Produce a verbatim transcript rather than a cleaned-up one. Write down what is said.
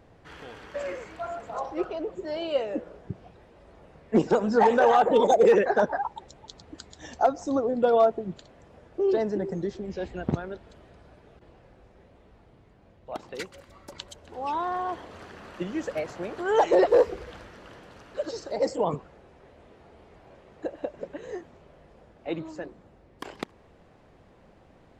You can see it. I'm just window wiping. Absolute window wiping. Jane's in a conditioning session at the moment. Plus T. Wow. Did you just air swing? You just air swung. eighty percent.